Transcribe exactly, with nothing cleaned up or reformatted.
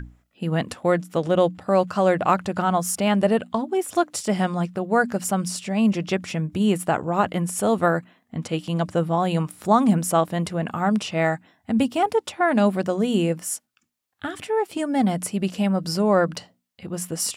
He went towards the little pearl-colored octagonal stand that had always looked to him like the work of some strange Egyptian bees that wrought in silver, and taking up the volume, flung himself into an armchair and began to turn over the leaves. After a few minutes, he became absorbed. It was the